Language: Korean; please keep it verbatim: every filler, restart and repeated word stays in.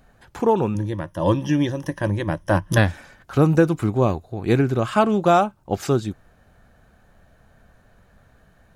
풀어놓는 게 맞다. 엄중히 선택하는 게 맞다. 네. 그런데도 불구하고 예를 들어 하루가 없어지고